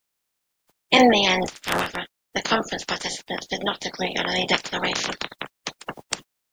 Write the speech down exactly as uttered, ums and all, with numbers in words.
In the end, however, the conference participants did not agree on any declaration.